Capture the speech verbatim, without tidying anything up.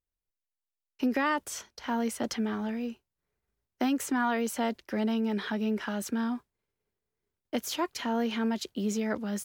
"Congrats," Tally said to Mallory. "Thanks," Mallory said, grinning and hugging Cosmo. It struck Tally how much easier it was